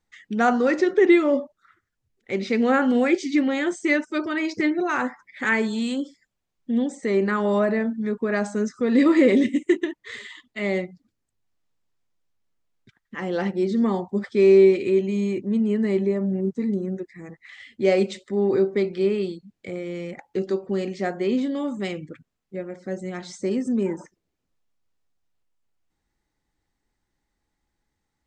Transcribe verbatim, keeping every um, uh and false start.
Da noite anterior. Ele chegou à noite, de manhã cedo foi quando a gente esteve lá. Aí, não sei, na hora, meu coração escolheu ele. É, aí larguei de mão, porque ele, menina, ele é muito lindo, cara. E aí, tipo, eu peguei, é, eu tô com ele já desde novembro. Já vai fazer, acho, seis meses.